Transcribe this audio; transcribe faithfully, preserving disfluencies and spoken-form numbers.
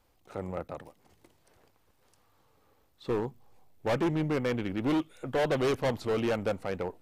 converter one. So, what do you mean by ninety degree? We will draw the waveform slowly and then find out